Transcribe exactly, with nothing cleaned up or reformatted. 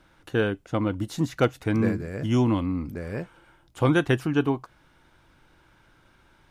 이렇게 정말 미친 집값이 된 네네. 이유는 네. 전세 대출 제도